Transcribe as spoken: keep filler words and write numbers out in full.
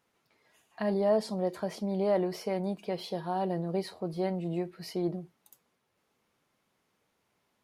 Alia semble être assimilée à l'Océanide Qaphira, la nourrice rhodienne du dieu Poséidon.